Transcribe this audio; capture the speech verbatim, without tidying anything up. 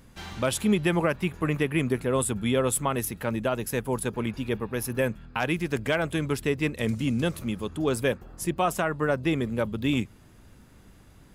Bashkimi Demokratik për Integrim deklaron se Bujar Osmani si kandidat e kësaj force politike për president arriti të garantojë mbështetjen e mbi nëntë mijë votuesve, sipas Arber Ademit nga B D I.